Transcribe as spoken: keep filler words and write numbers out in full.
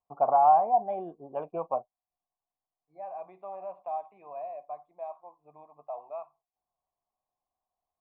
कर रहा है या नहीं लड़कियों पर? यार अभी तो मेरा स्टार्ट ही हुआ है, बाकी मैं आपको जरूर बताऊंगा।